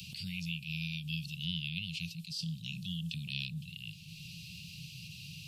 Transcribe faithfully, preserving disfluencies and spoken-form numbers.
crazy guy above the line, which I think is so legal, doodad. Yeah.